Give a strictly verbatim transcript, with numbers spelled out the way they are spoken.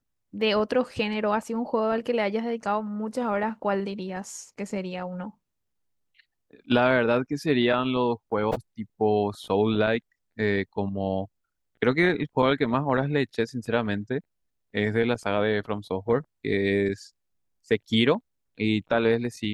de otro género, así un juego al que le hayas dedicado muchas horas, ¿cuál dirías que sería uno? La verdad que serían los juegos tipo Soul-like, eh, como creo que el juego al que más horas le eché, sinceramente, es de la saga de From Software, que es Sekiro, y tal vez le sigue